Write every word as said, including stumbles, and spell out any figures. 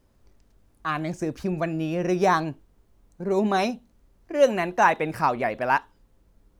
อ่านหนังสือพิมพ์วันนี้หรือยังรู้ไหมเรื่องนั้นกลายเป็นข่าวใหญ่ไปละ